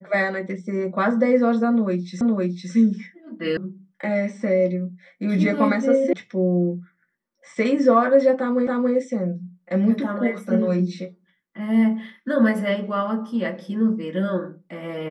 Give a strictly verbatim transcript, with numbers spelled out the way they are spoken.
Vai anoitecer quase dez horas da noite. Da noite, sim. Meu Deus, É sério. E o que dia começa doideira. assim, tipo, seis horas já tá amanhe- tá amanhecendo. É Já muito tá curta a amanhecendo. noite. É, não, mas é igual aqui. Aqui no verão.